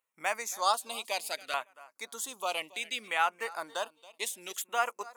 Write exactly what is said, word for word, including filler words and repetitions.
ਮੈਂ ਵਿਸ਼ਵਾਸ ਨਹੀਂ ਕਰ ਸਕਦਾ ਕਿ ਤੁਸੀਂ ਵਾਰੰਟੀ ਦੀ ਮਿਆਦ ਦੇ ਅੰਦਰ ਇਸ ਨੁਕਸਦਾਰ